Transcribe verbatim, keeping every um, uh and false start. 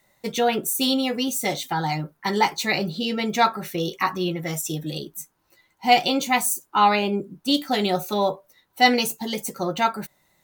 the Joint Senior Research Fellow and Lecturer in Human Geography at the University of Leeds. Her interests are in decolonial thought, feminist political geography,